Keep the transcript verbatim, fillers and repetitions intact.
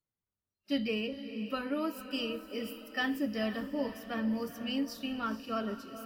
Today, Burrows Cave is considered a hoax by most mainstream archaeologists.